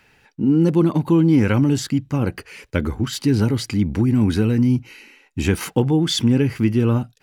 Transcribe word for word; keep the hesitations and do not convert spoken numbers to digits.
nebo na okolní Ramleský park, tak hustě zarostlý bujnou zelení, že v obou směrech viděla